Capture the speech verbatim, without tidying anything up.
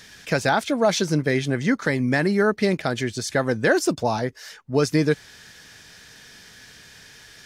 Because after Russia's invasion of Ukraine, many European countries discovered their supply was neither